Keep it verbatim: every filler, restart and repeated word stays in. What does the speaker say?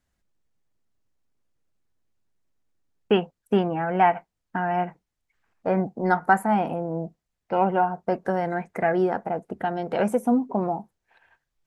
Sí, sí, ni hablar. A ver, en- nos pasa en todos los aspectos de nuestra vida prácticamente. A veces somos como